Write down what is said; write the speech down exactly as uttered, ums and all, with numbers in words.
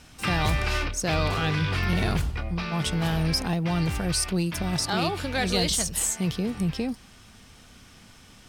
fell. So I'm, you know, I'm watching those. I won the first week last oh, week. Oh, congratulations. Against, thank you. Thank you.